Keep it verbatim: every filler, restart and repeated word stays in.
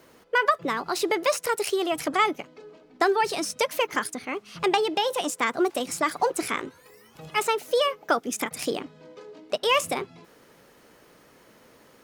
Maar wat nou als je bewust strategieën leert gebruiken? Dan word je een stuk veerkrachtiger en ben je beter in staat om met tegenslagen om te gaan. Er zijn vier copingstrategieën. De eerste